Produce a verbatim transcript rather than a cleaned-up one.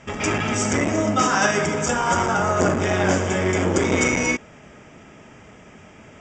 Steal my guitar, yeah, baby.